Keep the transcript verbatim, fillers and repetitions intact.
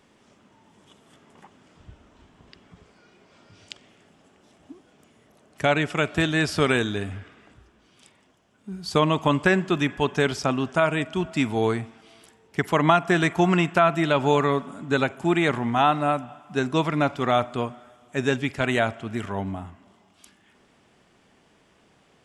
Cari fratelli e sorelle, sono contento di poter salutare tutti voi che formate le comunità di lavoro della Curia Romana, del Governatorato e del Vicariato di Roma.